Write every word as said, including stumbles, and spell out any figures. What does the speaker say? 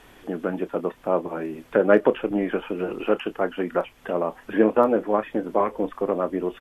nie będzie ta dostawa i te najpotrzebniejsze rzeczy także i dla szpitala związane właśnie z walką z koronawirusem.